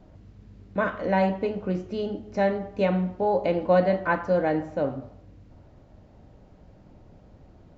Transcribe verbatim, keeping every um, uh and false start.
Mak Lai Peng Christine Gan Thiam Poh and Gordon Arthur Ransome